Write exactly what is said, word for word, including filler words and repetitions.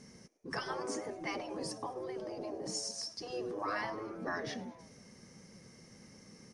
guns, and then he was only leaving the Steve Riley version.